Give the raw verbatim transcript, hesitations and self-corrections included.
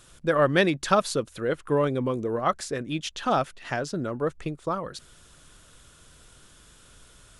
There are many tufts of thrift growing among the rocks, and each tuft has a number of pink flowers.